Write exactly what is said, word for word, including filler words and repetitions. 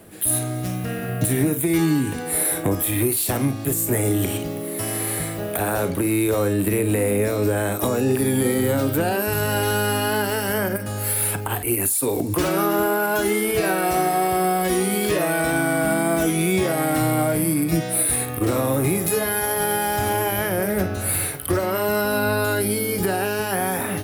Du er vill og du er kjempesnill. Jeg blir aldri lei av deg, aldri lei av deg. Jeg er så glad i deg, glad i deg, glad i deg.